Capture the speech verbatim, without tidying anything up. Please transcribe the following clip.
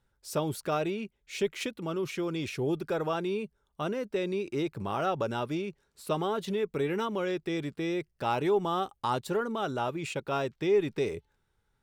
સંસ્કારી, શિક્ષિત મનુષ્યોની શોધ કરવાની, અને તેની એક માળા બનાવી, સમાજને પ્રેરણા મળે તે રીતે, કાર્યોમાં, આચરણમાં લાવી શકાય તે રીતે